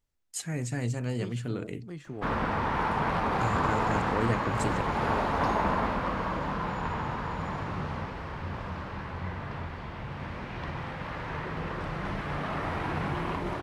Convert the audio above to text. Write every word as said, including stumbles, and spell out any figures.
ใช่ใช่ใช่นะยังไม่เฉลไม่ชัวร์ยไม่ชัวร์อ่าอ่าอ่าโอ้ยอยากรู้จริงอ่ะ